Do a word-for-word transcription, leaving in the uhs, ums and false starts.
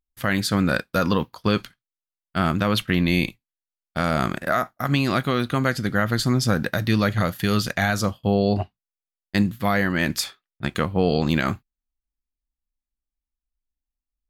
fighting someone, that that little clip, um, that was pretty neat. Um, I, I mean, like I was going back to the graphics on this, I, I do like how it feels as a whole environment, like a whole, you know,